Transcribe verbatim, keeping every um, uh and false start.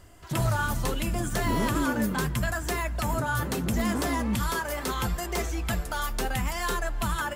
छोरा सॉलिड से हार धाकड़ से टोरा नीचे से थार हाथ देसी कट्टा कर है यार पार।